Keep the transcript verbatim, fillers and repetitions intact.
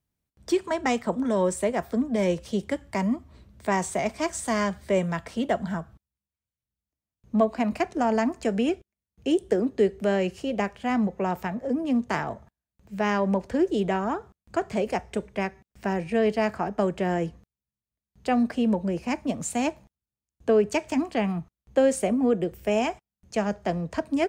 Chiếc máy bay khổng lồ sẽ gặp vấn đề khi cất cánh và sẽ khác xa về mặt khí động học. Một hành khách lo lắng cho biết, ý tưởng tuyệt vời khi đặt ra một lò phản ứng nhân tạo vào một thứ gì đó có thể gặp trục trặc và rơi ra khỏi bầu trời. Trong khi một người khác nhận xét, tôi chắc chắn rằng tôi sẽ mua được vé cho tầng thấp nhất